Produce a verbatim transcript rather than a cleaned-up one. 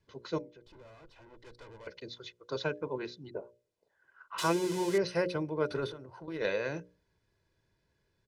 북송 조치가 잘못됐다고 밝힌 소식부터 살펴보겠습니다. 한국의 새 정부가 들어선 후에